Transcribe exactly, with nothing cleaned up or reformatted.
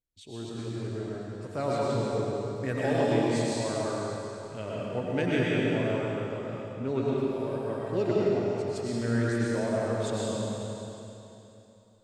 Swords a thousand total, and all of these are, uh, or many of them are uh, military, are, are political ones. He marries the daughter of someone